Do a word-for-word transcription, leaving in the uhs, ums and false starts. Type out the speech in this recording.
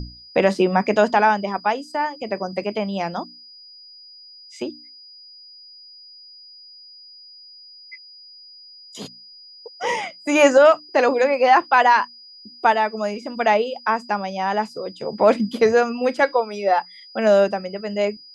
Pero sí, más que todo está la bandeja paisa, que te conté que tenía, ¿no? Sí. Sí, eso te lo juro que quedas para, para, como dicen por ahí, hasta mañana a las ocho porque eso es mucha comida. Bueno, también depende